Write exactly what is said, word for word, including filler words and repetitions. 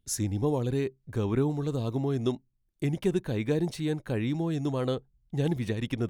Cinema വളരെ ഗൗരവമുള്ളതാകുമോ എന്നും എനിക്കത് കൈകാര്യം ചെയ്യാൻ കഴിയുമോ എന്നുമാണ് ഞാൻ വിചാരിക്കുന്നത്.